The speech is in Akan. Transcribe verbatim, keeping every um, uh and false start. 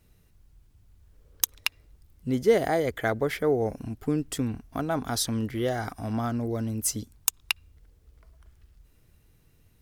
Niger ayɛ krabɔhwɛ wɔ mpuntum ɔnam asomdwoe a ɔman no wɔ no nti.